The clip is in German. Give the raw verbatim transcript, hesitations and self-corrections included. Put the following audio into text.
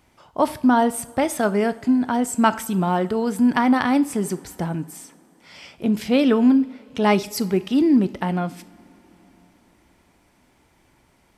oftmals besser wirken als Maximaldosen einer Einzelsubstanz. Empfehlungen, gleich zu Beginn mit einer